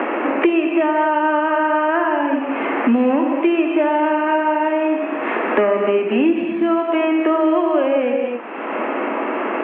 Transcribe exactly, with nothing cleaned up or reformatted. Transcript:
মুক্তি চাই মুক্তি চাই তবে বিশ্ব পেত